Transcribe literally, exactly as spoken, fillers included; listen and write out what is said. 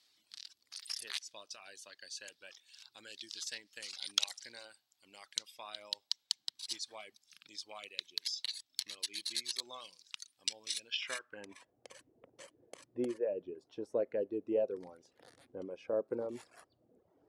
hit spots of ice, like I said. But I'm going to do the same thing. I'm not going to I'm not going to file these wide these wide edges. I'm going to leave these alone. I'm only going to sharpen these edges, just like I did the other ones. And I'm going to sharpen them